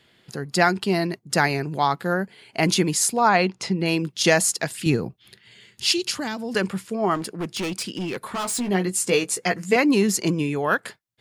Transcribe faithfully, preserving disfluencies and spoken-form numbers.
Arthur Duncan, Diane Walker, and Jimmy Slide, to name just a few. She traveled and performed with J T E across the United States at venues in New York,